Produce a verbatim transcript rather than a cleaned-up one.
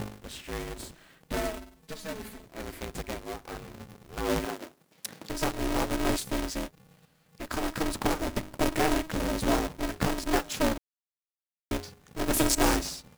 the streets, yeah, just everything, everything together. And now that just having all of those things, it, it kind of comes quite organically as well, when it comes naturally. Everything's nice.